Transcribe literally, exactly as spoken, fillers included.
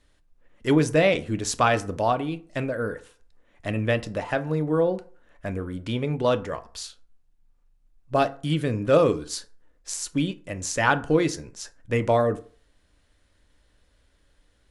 It was they who despised the body and the earth, and invented the heavenly world and the redeeming blood drops. But even those sweet and sad poisons they borrowed